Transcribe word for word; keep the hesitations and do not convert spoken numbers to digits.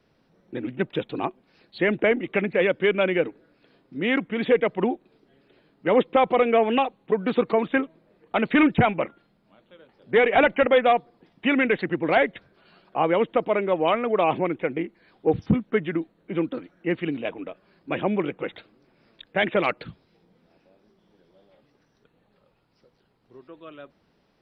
నేను విజ్ఞప్తి చేస్తున్నా. సేమ్ టైం ఇక్కడి నుంచి అయ్యా పేరు నాని గారు, మీరు పిలిచేటప్పుడు వ్యవస్థాపరంగా ఉన్న producer council and film chamber, they are elected by the film industry people, right? ఆ వ్యవస్థాపరంగా వాళ్ళని కూడా ఆహ్వానించండి. ఓ ఫుల్ పెజ్డ్ ఇది ఉంటుంది, ఏ ఫీలింగ్ లేకుండా. My humble request. Thanks a lot. Protocol